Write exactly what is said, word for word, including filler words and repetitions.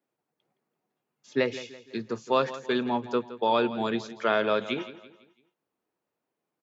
Flesh is the first film of the Paul Morris trilogy.